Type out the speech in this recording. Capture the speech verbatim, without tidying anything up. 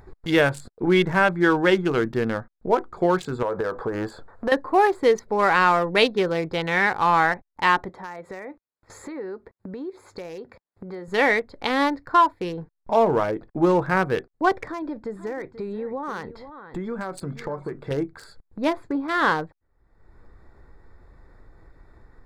Yes, we'd have your regular dinner. What courses are there, please? The courses for our regular dinner are appetizer, soup, beefsteak, dessert, and coffee. All right, we'll have it. What kind of dessert do you want? Do you have some chocolate cakes? Yes, we have.